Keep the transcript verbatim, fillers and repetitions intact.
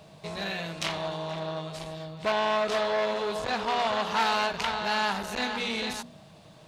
با روزه ها هر لحظه می